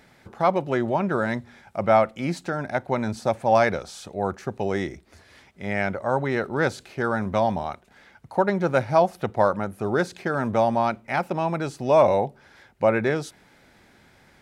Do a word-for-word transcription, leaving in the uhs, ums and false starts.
You're probably wondering about Eastern equine encephalitis, or triple E, and are we at risk here in Belmont? According to the health department, the risk here in Belmont at the moment is low, but it is